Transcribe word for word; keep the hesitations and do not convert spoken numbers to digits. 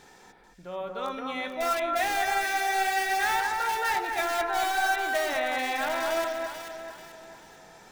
Do do mnie pójdę, aż maleńka dojdę.